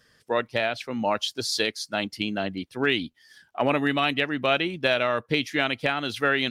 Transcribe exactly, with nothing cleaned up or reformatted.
broadcast from March the sixth, nineteen ninety-three. I want to remind everybody that our Patreon account is very